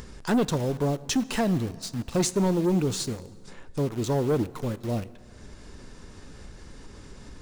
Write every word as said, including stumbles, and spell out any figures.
Anatole brought two candles and placed them on the windowsill, though it was already quite light.